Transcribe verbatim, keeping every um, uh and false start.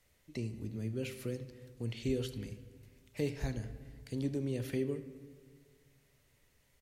Thing with my best friend when he asked me, "Hey Hannah, can you do me a favor?"